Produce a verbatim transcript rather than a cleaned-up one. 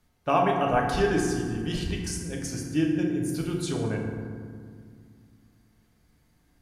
Damit attackierte sie die wichtigsten existierenden Institutionen.